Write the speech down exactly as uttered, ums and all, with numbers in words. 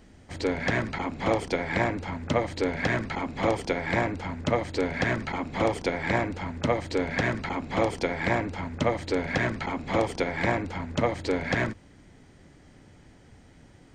the hand pump, puff the hand pump, puff the hand pump, puff the hand pump, puff the hand pump, puff the hand pump, puff the hand pump, puff the hand pump, puff the hand pump, puff the hand pump, puff the hand